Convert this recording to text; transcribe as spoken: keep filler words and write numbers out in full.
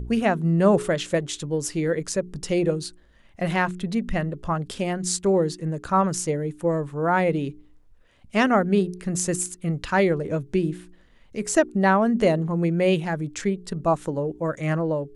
We have no fresh vegetables here except potatoes, and have to depend upon canned stores in the commissary for a variety. And our meat consists entirely of beef, except now and then when we may have a treat to buffalo or antelope.